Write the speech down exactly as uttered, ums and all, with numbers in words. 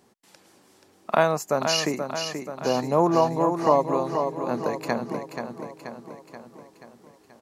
I understand she. They are no longer a problem, and they can be.